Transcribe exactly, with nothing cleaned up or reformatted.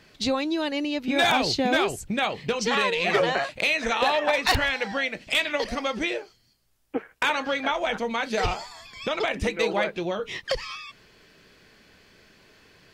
join you on any of your no, uh, shows? No, no, don't Johnny. do that, Angela. Angela always trying to bring, Angela don't come up here. I don't bring my wife on my job. Don't nobody take you know their wife to work.